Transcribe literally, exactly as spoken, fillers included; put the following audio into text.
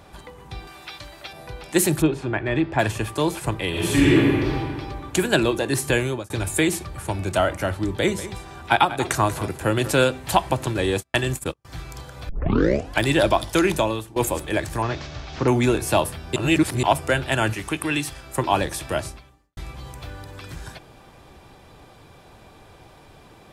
This includes the magnetic pedal shifters from A A Studio. Given the load that this steering wheel was going to face from the direct drive wheelbase, I upped the count for the perimeter, top-bottom layers and infill. I needed about thirty dollars worth of electronic for the wheel itself. It only used the off-brand N R G quick release from AliExpress.